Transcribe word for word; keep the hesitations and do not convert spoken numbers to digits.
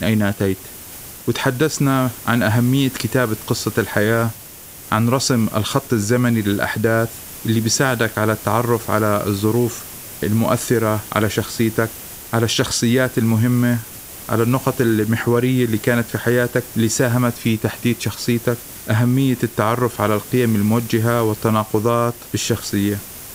أين أتيت، وتحدثنا عن أهمية كتابة قصة الحياة، عن رسم الخط الزمني للأحداث اللي بيساعدك على التعرف على الظروف المؤثرة على شخصيتك، على الشخصيات المهمة، على النقط المحورية اللي كانت في حياتك اللي ساهمت في تحديد شخصيتك، أهمية التعرف على القيم الموجهة والتناقضات بالشخصية.